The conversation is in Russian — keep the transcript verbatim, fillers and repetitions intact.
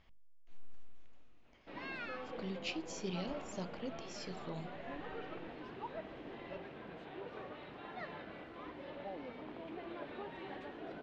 включить сериал закрытый сезон